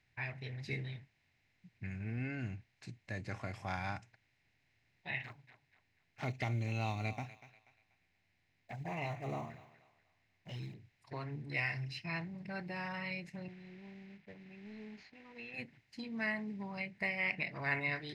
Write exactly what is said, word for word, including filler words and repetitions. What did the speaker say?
ปลายปีมันชื่อนี้อืมแต่จะขวายคว้าใช่ครับถ้าจำเนื้อลองอะไรปะจำได้ครับก็ลองไอ้คนอย่างฉันก็ได้เธอจะมีชีวิตที่มันห่วยแตกเนี่ยประมาณเนี้ยพี่